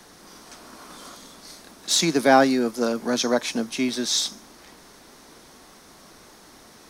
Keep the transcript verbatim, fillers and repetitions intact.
see the value of the resurrection of Jesus.